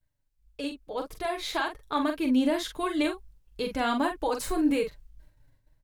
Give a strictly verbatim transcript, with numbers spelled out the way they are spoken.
এই পদটার স্বাদ আমাকে নিরাশ করলেও এটা আমার পছন্দের।